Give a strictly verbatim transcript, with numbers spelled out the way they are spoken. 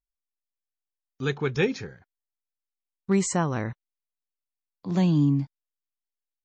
Liquidator. Reseller. Lien.